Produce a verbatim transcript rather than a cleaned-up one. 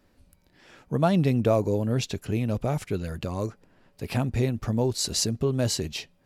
Reminding dog owners to clean up after their dog, the campaign promotes a simple message: